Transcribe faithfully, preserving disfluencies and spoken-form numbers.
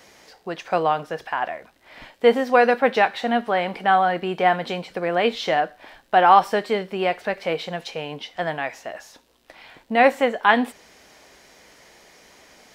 which prolongs this pattern. This is where the projection of blame can not only be damaging to the relationship, but also to the expectation of change in the narcissist. Narcissists